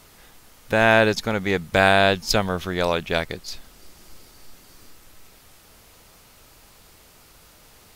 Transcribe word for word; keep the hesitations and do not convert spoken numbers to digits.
that it's going to be a bad summer for Yellow Jackets.